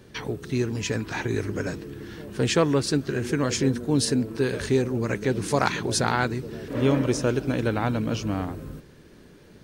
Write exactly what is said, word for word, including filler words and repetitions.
وكتير من شان تحرير البلد. فإن شاء الله سنة ألفين وعشرين تكون سنة خير وبركات وفرح وسعادة. اليوم رسالتنا إلى العالم أجمع